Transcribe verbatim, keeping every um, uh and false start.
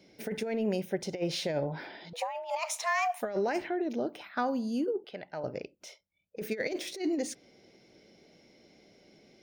for joining me for today's show. Join me next time for a lighthearted look how you can elevate. If you're interested in this